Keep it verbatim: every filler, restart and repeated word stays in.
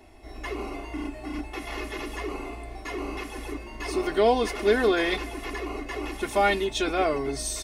So the goal is clearly to find each of those.